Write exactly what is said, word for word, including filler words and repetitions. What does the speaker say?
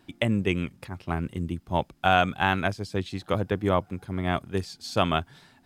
ending Catalan indie pop. Um, and as I said, she's got her debut album coming out this summer.